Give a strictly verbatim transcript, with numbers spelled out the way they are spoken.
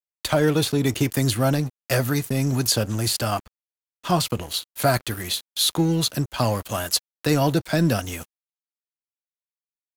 tirelessly to keep things running, everything would suddenly stop. Hospitals, factories, schools, and power plants, they all depend on you.